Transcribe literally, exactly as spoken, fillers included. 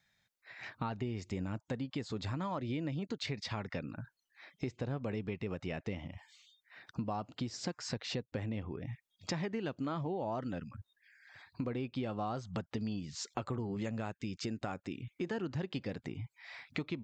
आदेश देना, तरीके सुझाना और ये नहीं तो छेड़छाड़ करना, इस तरह बड़े बेटे बतियाते हैं। बाप की सख्त शख्सियत पहने हुए, चाहे दिल अपना हो और नर्म। बड़े की आवाज बदतमीज, अकड़ू, व्यंगाती, चिंताती, इधर उधर की करती, क्योंकि